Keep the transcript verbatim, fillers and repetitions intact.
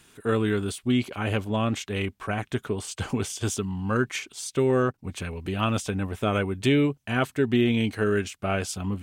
earlier this week, I have launched a Practical Stoicism merch store, which I will be honest, I never thought I would do, after being encouraged by some of